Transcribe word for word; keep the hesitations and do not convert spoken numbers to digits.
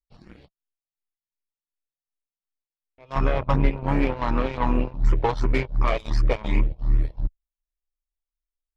Nalabanin mo yung ano, yung supposed to be files kami.